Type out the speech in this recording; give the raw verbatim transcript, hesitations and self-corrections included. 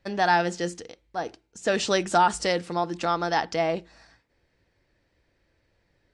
and that I was just, like, socially exhausted from all the drama that day.